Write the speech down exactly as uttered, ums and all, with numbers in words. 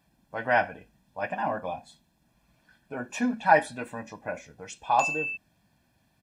by gravity, like an hourglass. There are two types of differential pressure. There's positive